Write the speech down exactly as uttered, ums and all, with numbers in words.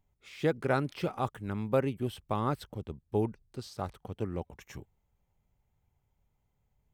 شے گرَٛنٛد چھُ اکھ نمبر یُس پانژھ کھوتہٕ بۆڈ تہٕ ستھَ کھوتہٕ لوکُٹ چھُ۔